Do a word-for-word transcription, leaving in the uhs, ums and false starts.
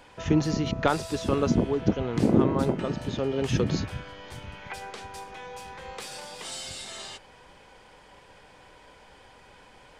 fühlen sie sich ganz besonders wohl drinnen, haben einen ganz besonderen Schutz.